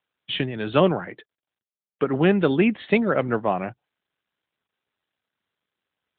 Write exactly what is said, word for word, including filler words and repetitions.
in his own right. But when the lead singer of Nirvana